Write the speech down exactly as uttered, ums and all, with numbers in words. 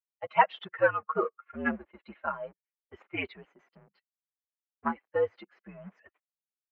Attached to Colonel Cook from number fifty-five as theatre assistant. My first experience with